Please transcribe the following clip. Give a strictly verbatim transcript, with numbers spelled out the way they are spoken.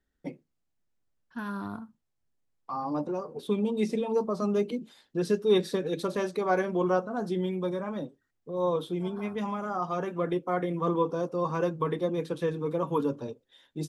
हाँ। हाँ मतलब स्विमिंग इसीलिए मुझे पसंद है कि जैसे तू एक्सरसाइज के बारे में बोल रहा था ना, जिमिंग वगैरह में, तो स्विमिंग में भी हाँ। हमारा हर एक बॉडी पार्ट इन्वॉल्व होता है, तो हर एक बॉडी का भी एक्सरसाइज वगैरह हो जाता है।